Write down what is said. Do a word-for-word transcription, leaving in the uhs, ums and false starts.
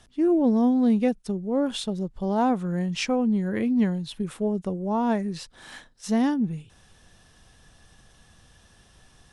You will only get the worst of the palaver and show your ignorance before the wise Zambi."